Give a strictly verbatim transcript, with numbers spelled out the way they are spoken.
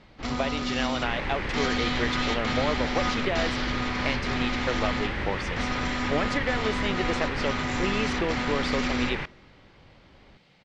Inviting Janelle and I out to her acreage to learn more about what she does and to meet her lovely horses. Once you're done listening to this episode, please go to our social media